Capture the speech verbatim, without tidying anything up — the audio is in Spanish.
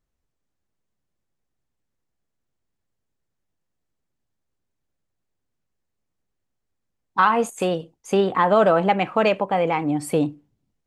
Ay, sí, sí, adoro, es la mejor época del año, sí.